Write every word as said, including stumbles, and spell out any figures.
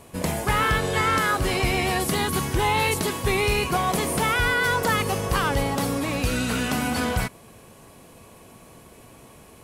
Right now, this is the place to be, 'cause it sounds like a party to me.